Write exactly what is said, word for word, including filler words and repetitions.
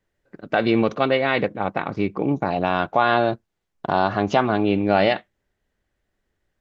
Tại vì một con a i được đào tạo thì cũng phải là qua à, hàng trăm hàng nghìn người á.